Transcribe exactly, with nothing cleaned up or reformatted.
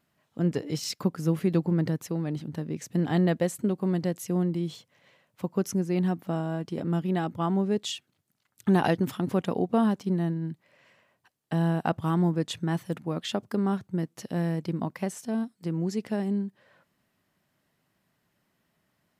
Und ich gucke so viel Dokumentation, wenn ich unterwegs bin. Eine der besten Dokumentationen, die ich vor kurzem gesehen habe, war die Marina Abramovic. In der alten Frankfurter Oper hat die einen äh, Abramovic Method Workshop gemacht mit äh, dem Orchester, den MusikerInnen.